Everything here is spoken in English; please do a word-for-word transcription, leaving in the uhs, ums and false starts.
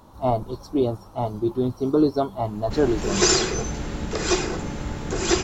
and experience and between symbolism and naturalism.